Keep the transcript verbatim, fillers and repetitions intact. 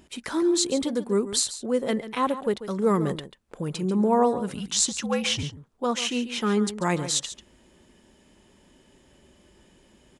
She comes into the groups with an adequate allurement, pointing the moral of each situation, while she shines brightest.